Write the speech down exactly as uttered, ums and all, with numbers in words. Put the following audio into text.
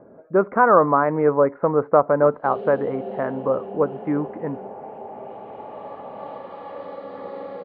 It does kind of remind me of like some of the stuff. I know it's outside the A ten, but what Duke and